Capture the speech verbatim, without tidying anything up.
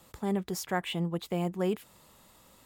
plan of destruction which they had laid